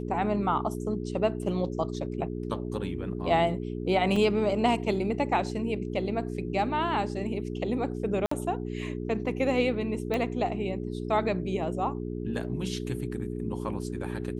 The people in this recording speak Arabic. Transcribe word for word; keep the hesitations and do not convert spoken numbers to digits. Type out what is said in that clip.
بتتعامل مع اصلا شباب في المطلق شكلك. تقريبا اه. يعني يعني هي بما انها كلمتك عشان هي بتكلمك في الجامعة، عشان هي بتكلمك في دراسة، فانت كده هي بالنسبة لك لا، هي انت مش هتعجب بيها صح؟ لا، مش كفكرة انه خلص اذا حكت